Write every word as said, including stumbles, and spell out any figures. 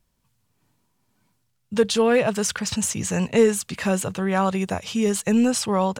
The joy of this Christmas season is because of the reality that he is in this world